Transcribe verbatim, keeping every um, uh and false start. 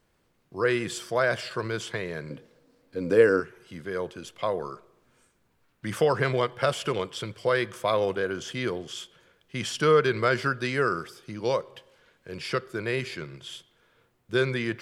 Rays flashed from his hand, and there he veiled his power. Before him went pestilence, and plague followed at his heels. He stood and measured the earth. He looked and shook the nations. Then the